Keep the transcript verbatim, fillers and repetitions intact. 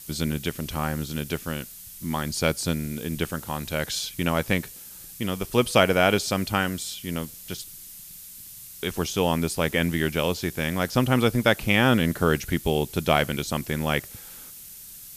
was in a different times and a different mindsets and in different contexts. You know, I think, you know, the flip side of that is sometimes, you know, just if we're still on this like envy or jealousy thing, like sometimes I think that can encourage people to dive into something like,